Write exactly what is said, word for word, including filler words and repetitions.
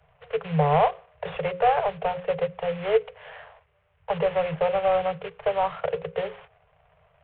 Stigma beschrieben und das sehr detailliert. Und ja, sowieso noch eine Notizen machen über das.